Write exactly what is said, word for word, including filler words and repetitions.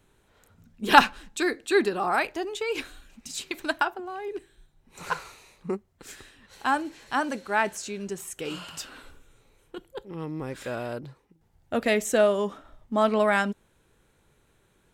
Yeah, Drew Drew did all right, didn't she? Did she even have a line? and and the grad student escaped. Oh my god. Okay, so Model Ram.